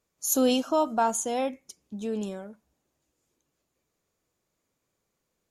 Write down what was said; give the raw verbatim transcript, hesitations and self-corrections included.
Su hijo Bassett junior